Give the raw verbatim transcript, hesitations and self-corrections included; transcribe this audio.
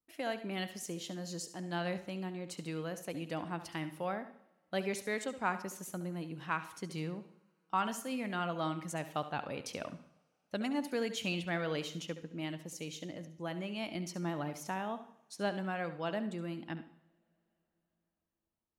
I feel like manifestation is just another thing on your to-do list that you don't have time for. Like your spiritual practice is something that you have to do. Honestly, you're not alone because I've felt that way too. Something that's really changed my relationship with manifestation is blending it into my lifestyle so that no matter what I'm doing, I'm